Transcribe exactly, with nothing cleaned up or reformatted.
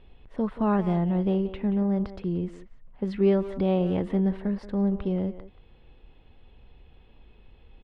So far, then, are they eternal entities, as real today as in the first Olympiad.